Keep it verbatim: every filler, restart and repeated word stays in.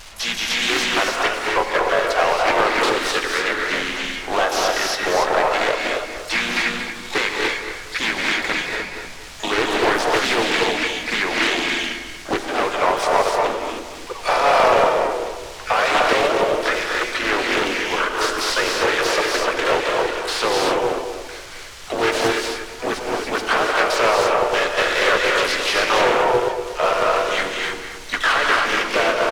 Do you kind of think about their mentality or are you considering the less is more idea? Do you think P O E can live or is P O E P O E without an onslaught of them? Uh, I don't think P O E works the same way as something like Elbow. So with with with Pathfinder style and, and A R P Gs in general, uh, you you you kind of need that